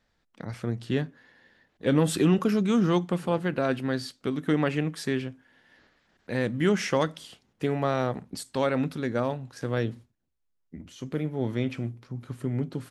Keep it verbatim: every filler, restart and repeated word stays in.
Aquela franquia. Eu não, sei- eu nunca joguei o jogo, pra falar a verdade, mas pelo que eu imagino que seja. É, BioShock tem uma história muito legal, que você vai super envolvente, um, que eu fui muito